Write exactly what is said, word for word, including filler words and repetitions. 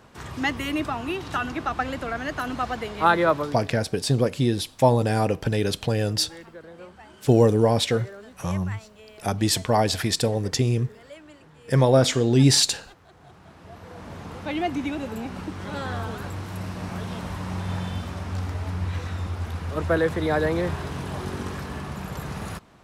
मैं दे नहीं पाऊंगी तानू के पापा के लिए तोड़ा मैंने तानू पापा देंगे आगे पापा podcast, but it seems like he has fallen out of Pineda's plans for the roster. Um, I'd be surprised if he's still on the team. M L S released. मैं दीदी को दे दूंगी और पहले फिर यहाँ जाएंगे